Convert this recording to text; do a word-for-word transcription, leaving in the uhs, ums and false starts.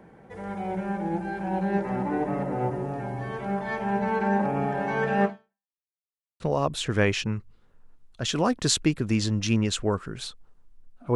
Observation. I should like to speak of these ingenious workers.